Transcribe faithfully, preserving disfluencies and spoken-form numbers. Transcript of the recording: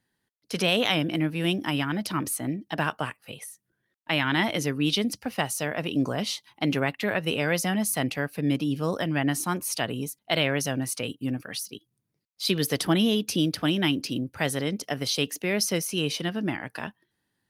Today, I am interviewing Ayanna Thompson about blackface. Ayanna is a Regents Professor of English and Director of the Arizona Center for Medieval and Renaissance Studies at Arizona State University. She was the twenty eighteen twenty nineteen President of the Shakespeare Association of America,